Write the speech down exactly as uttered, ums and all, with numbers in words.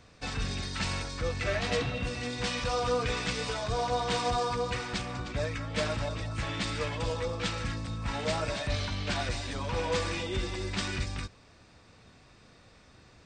壊れないように